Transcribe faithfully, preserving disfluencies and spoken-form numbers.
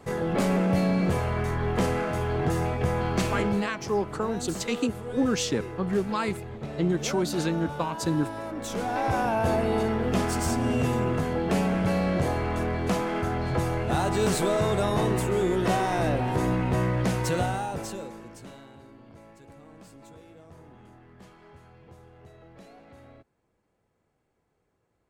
By natural occurrence of taking ownership of your life and your choices and your thoughts and your... I just rolled on through life till I took the time to concentrate on